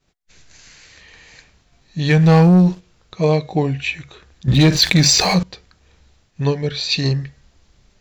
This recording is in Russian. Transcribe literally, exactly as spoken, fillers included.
Янаул Колокольчик, детский сад номер семь.